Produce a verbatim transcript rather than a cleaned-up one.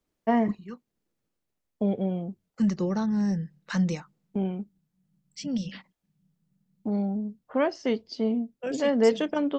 네. 오히려? 응, 응, 근데 너랑은 반대야. 응, 신기해. 응. 그럴 수 있지. 그럴 수 근데 내 있지. 주변도